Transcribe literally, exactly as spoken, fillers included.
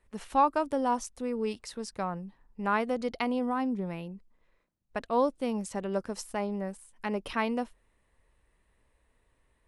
The fog of the last three weeks was gone, neither did any rhyme remain, but all things had a look of sameness and a kind of